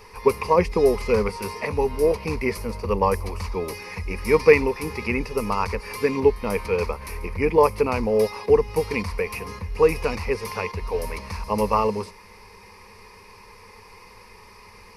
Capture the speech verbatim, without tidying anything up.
We're close to all services and we're walking distance to the local school. If you've been looking to get into the market, then look no further. If you'd like to know more or to book an inspection, please don't hesitate to call me. I'm available